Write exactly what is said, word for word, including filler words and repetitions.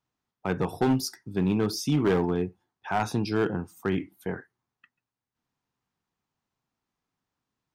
By the Khomsk-Venino Sea Railway passenger and freight ferry.